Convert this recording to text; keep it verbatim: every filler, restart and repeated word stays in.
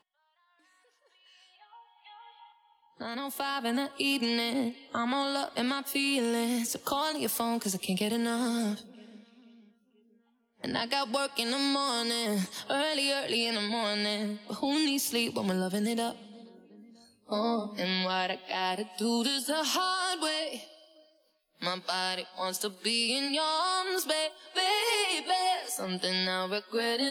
nine oh five in the evening, I'm all up in my feelings. So calling your phone cause I can't get enough. And I got work in the morning, early, early in the morning. But who needs sleep when we're loving it up? Oh, and what I gotta do this the hard way. My body wants to be in your arms, baby. Something I regret